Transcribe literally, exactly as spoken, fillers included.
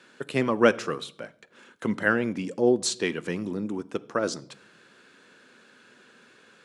There came a retrospect, comparing the old state of England with the present.